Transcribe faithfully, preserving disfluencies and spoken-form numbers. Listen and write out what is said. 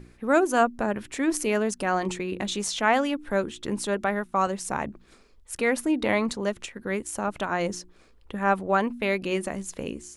He rose up out of true sailor's gallantry as she shyly approached and stood by her father's side, scarcely daring to lift her great soft eyes to have one fair gaze at his face.